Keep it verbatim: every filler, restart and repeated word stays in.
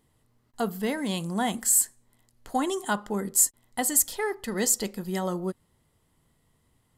of varying lengths, pointing upwards, as is characteristic of yellow wood.